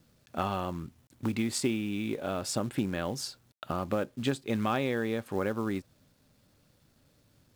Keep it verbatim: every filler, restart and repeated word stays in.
Um, we do see uh, some females, uh, but just in my area, for whatever reason,